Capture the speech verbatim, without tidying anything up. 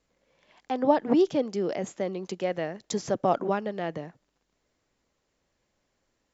and what we can do as standing together to support one another.